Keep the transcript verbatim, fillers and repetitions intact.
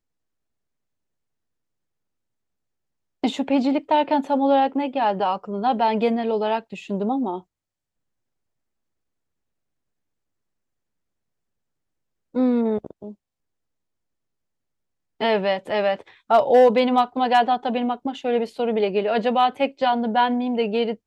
E, şüphecilik derken tam olarak ne geldi aklına? Ben genel olarak düşündüm ama. Hmm, evet, evet. Ha, o benim aklıma geldi. Hatta benim aklıma şöyle bir soru bile geliyor. Acaba tek canlı ben miyim de geri